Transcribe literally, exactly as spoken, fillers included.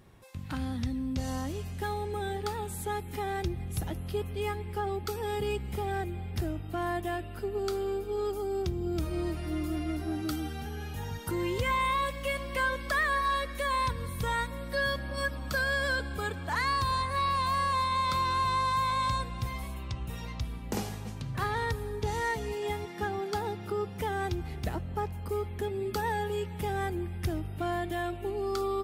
Andai kau merasakan sakit yang kau berikan kepadaku, ku yakin kau tak akan sanggup untuk bertahan. Andai yang kau lakukan dapat ku kembalikan kepadamu,